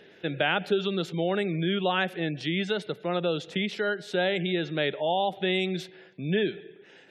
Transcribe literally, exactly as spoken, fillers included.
In baptism this morning, new life in Jesus, the front of those t-shirts say He has made all things new.